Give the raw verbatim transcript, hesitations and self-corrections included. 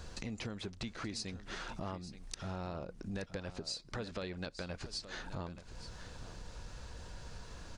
in terms of decreasing um, uh, net benefits, present value of net benefits. Um,